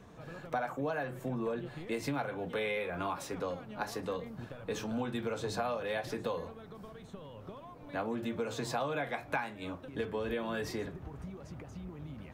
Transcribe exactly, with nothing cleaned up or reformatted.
para jugar al fútbol y encima recupera, no, hace todo, hace todo. Es un multiprocesador, eh, hace todo. La multiprocesadora castaño, le podríamos decir.